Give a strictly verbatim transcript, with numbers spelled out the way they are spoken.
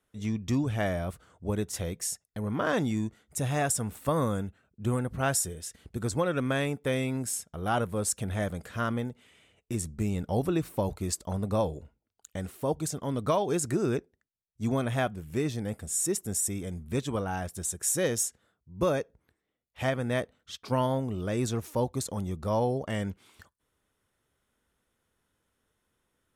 you do have what it takes and remind you to have some fun during the process. Because one of the main things a lot of us can have in common is being overly focused on the goal. And focusing on the goal is good. You want to have the vision and consistency and visualize the success, but having that strong laser focus on your goal and